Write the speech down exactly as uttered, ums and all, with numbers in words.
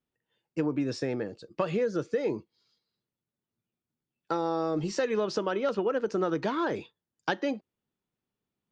it would be the same answer. But here's the thing. Um, he said he loves somebody else, but what if it's another guy? I think